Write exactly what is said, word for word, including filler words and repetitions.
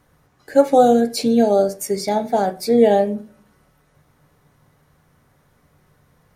可否请有此想法之人